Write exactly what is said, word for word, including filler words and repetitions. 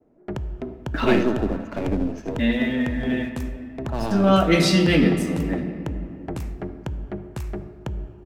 冷蔵庫が使えるんですよ。へー。それは エーシー 電源ですよね。